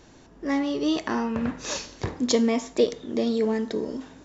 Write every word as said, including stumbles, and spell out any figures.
like maybe um gymnastic then you want to